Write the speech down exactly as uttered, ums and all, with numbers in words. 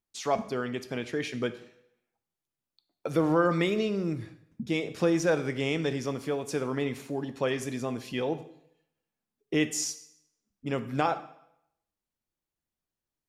disruptor and gets penetration, but the remaining game, plays out of the game that he's on the field, let's say the remaining forty plays that he's on the field, it's, you know, not